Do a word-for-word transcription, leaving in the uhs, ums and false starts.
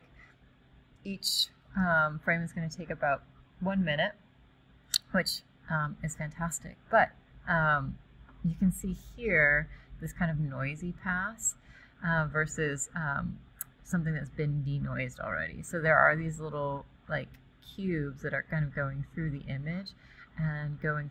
Each um, frame is going to take about one minute, which um, is fantastic. But um, you can see here this kind of noisy pass uh, versus um, something that's been denoised already. So there are these little like cubes that are kind of going through the image and going